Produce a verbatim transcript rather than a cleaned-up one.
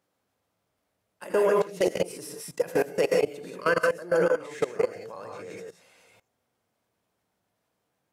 I don't want you to think it's just a definite thing. To be honest, I'm not always sure what an ecology is.